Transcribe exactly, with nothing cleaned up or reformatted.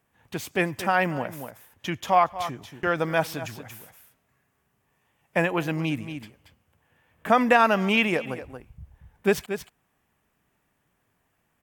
to spend time with, to talk to, share the message with. And it was immediate. Come down immediately. This, this